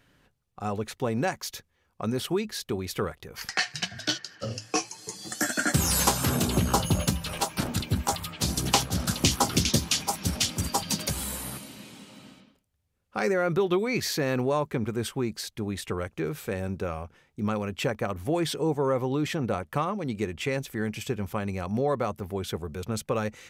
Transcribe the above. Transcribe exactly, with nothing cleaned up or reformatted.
I'll explain next on this week's Deweese Directive. Hi there, I'm Bill Deweese, and welcome to this week's Deweese Directive. And uh, you might want to check out voice over revolution dot com when you get a chance if you're interested in finding out more about the voiceover business. But I